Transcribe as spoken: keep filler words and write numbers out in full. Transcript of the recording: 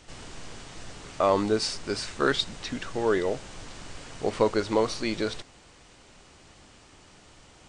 Um, this this first tutorial will focus mostly just